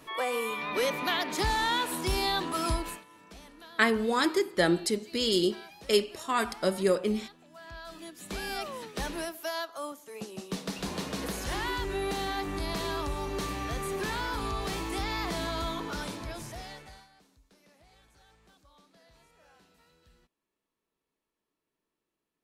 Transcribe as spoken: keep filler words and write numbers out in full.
With my Justin boots. I wanted them to be a part of your in